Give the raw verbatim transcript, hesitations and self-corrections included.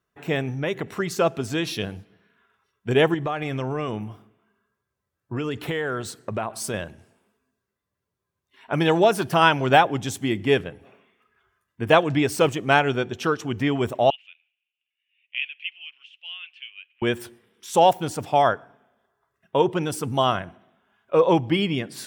can make a presupposition that everybody in the room really cares about sin. I mean, there was a time where that would just be a given, that that would be a subject matter that the church would deal with often, and that people would respond to it with softness of heart, openness of mind, obedience